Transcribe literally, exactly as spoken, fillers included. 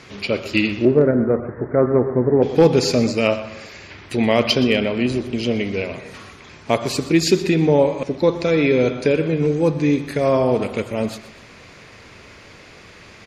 čak i uveren da se pokazao kao vrlo podesan za tumačenje i analizu književnih dela. Ako se prisjetimo, Foucault taj termin uvodi kao, dakle, Francuski